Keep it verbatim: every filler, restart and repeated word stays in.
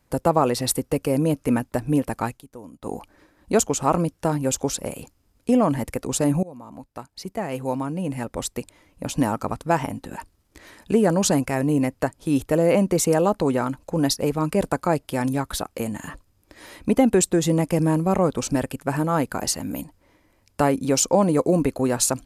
tavallisesti tekee miettimättä, miltä kaikki tuntuu. Joskus harmittaa, joskus ei. Ilon hetket usein huomaa, mutta sitä ei huomaa niin helposti, jos ne alkavat vähentyä. Liian usein käy niin, että hiihtelee entisiä latujaan, kunnes ei vaan kerta kaikkiaan jaksa enää. Miten pystyisi näkemään varoitusmerkit vähän aikaisemmin? Tai jos on jo umpikujassa,